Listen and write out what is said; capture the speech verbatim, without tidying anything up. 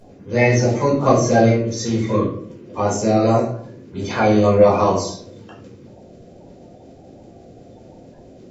There is a food court selling seafood paella behind your house.